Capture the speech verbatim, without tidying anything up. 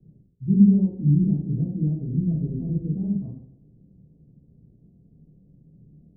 Bilbo Iria irratiak egindako elkarrizketan